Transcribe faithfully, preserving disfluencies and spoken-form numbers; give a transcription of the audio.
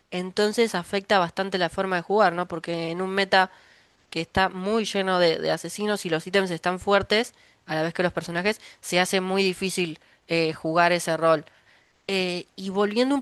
Entonces afecta bastante la forma de jugar, ¿no? Porque en un meta que está muy lleno de, de asesinos y los ítems están fuertes, a la vez que los personajes, se hace muy difícil eh, jugar ese rol. Eh, y volviendo un